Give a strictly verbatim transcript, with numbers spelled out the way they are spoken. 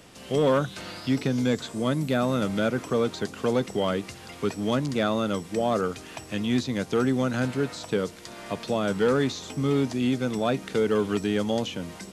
Or you can mix one gallon of Metacrylics acrylic white with one gallon of water, and using a thirty-one hundredths tip, apply a very smooth, even light coat over the emulsion.